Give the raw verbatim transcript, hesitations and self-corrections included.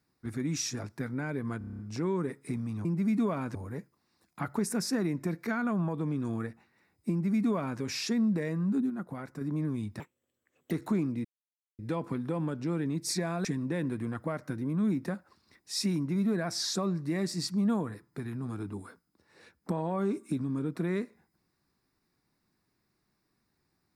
preferisce alternare maggiore e minore. Individuato a questa serie intercala un modo minore, individuato scendendo di una quarta diminuita, e quindi dopo il Do maggiore iniziale, scendendo di una quarta diminuita, si individuerà Sol diesis minore per il numero due. Poi il numero tre